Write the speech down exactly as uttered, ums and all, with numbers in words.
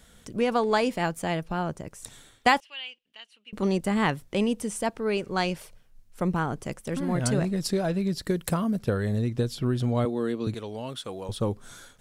We have a life outside of politics. That's what I. That's what people need to have. They need to separate life from politics. There's yeah, more to I it. Think it's, I think it's good commentary, and I think that's the reason why we're able to get along so well. So